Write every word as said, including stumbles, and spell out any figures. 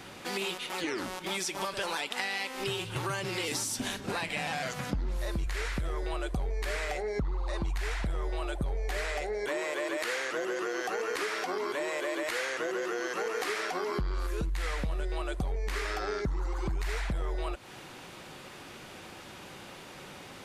Me, music bumping like acne. Run this like a Every good girl wanna go bad. Every good girl wanna go bad. Bad, bad, bad, bad, bad, bad. Good girl wanna wanna go bad. Good girl wanna.